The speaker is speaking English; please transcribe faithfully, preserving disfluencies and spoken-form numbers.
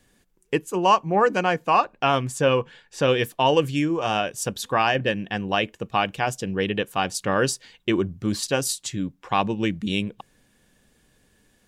It's a lot more than I thought. Um, so so if all of you uh, subscribed and, and liked the podcast and rated it five stars, it would boost us to probably being